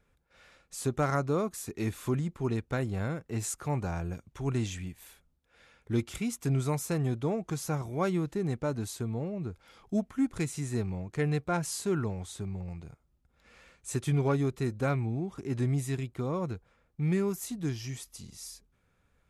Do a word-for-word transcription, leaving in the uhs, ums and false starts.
Ce paradoxe est folie pour les païens et scandale pour les Juifs. Le Christ nous enseigne donc que sa royauté n'est pas de ce monde, ou plus précisément qu'elle n'est pas selon ce monde. C'est une royauté d'amour et de miséricorde, mais aussi de justice.